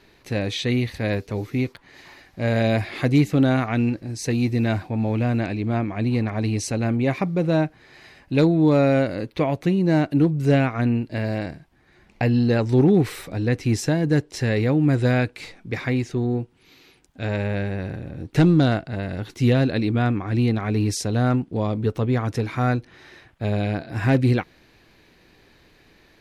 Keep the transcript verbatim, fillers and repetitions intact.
الشيخ توفيق. حديثنا عن سيدنا ومولانا الإمام علي عليه السلام، يا حبذا لو تعطينا نبذة عن الظروف التي سادت يوم ذاك بحيث تم اغتيال الإمام علي عليه السلام، وبطبيعة الحال هذه